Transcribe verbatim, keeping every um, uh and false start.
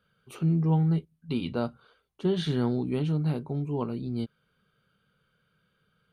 村庄内里的真实人物原生态工作了一年。